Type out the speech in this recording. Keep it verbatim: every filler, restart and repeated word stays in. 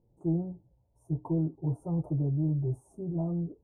King s'écoule au centre de l'île de Sealand